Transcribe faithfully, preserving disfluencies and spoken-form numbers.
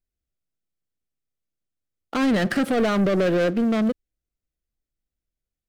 Aynen kafa lambaları bilmem ne.